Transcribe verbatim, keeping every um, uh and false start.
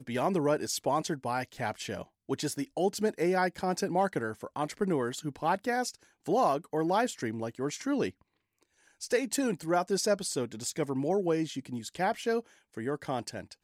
Beyond the Rut is sponsored by Capsho, which is the ultimate A I content marketer for entrepreneurs who podcast, vlog, or live stream like yours truly. Stay tuned throughout this episode to discover more ways you can use Capsho for your content.